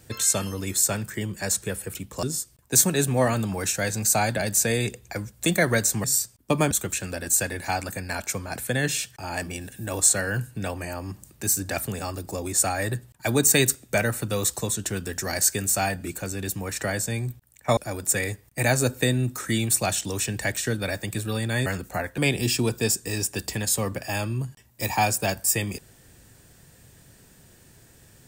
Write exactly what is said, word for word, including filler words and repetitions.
Sun Relief Sun Cream S P F fifty plus. This one is more on the moisturizing side, I'd say. I think I read somewhere, but my description that it said it had like a natural matte finish. Uh, I mean, no sir, no ma'am. This is definitely on the glowy side. I would say it's better for those closer to the dry skin side because it is moisturizing. How I would say it has a thin cream slash lotion texture that I think is really nice. In the product, the main issue with this is the Tinosorb M. It has that same